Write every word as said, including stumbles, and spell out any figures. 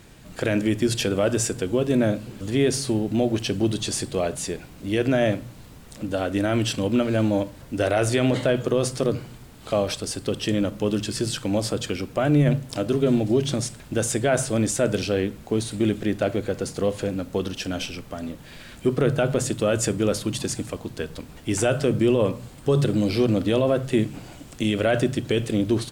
Krajem dvije tisuće dvadesete. godine dvije su moguće buduće situacije. Jedna je da dinamično obnavljamo, da razvijamo taj prostor, kao što se to čini na području Sisačko-moslavačke županije, a druga je mogućnost da se gase oni sadržaji koji su bili prije takve katastrofe na području naše županije. I upravo je takva situacija bila s Učiteljskim fakultetom. I zato je bilo potrebno žurno djelovati i vratiti Petrinji duh